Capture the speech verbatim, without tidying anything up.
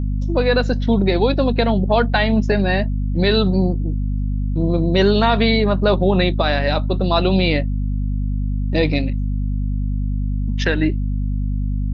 वगैरह से छूट गए। वही तो मैं कह रहा हूँ, बहुत टाइम से मैं मिल म- मिलना भी मतलब हो नहीं पाया है, आपको तो मालूम ही है है कि नहीं। चलिए।